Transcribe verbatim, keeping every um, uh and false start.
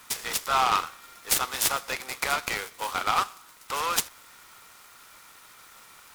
esta, esta mesa técnica que ojalá todo